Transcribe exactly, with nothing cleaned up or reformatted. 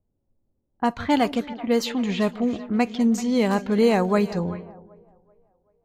Après la capitulation du Japon, Mackenzie est rappelé à Whitehall.